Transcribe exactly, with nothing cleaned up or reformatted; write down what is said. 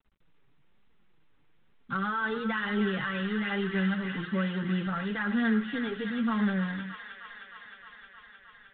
啊，意大利，哎，意大利真的很不错一个地方。意大利去哪些地方呢？